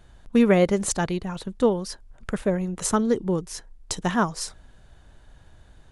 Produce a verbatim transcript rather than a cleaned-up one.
We read and studied out of doors, preferring the sunlit woods to the house.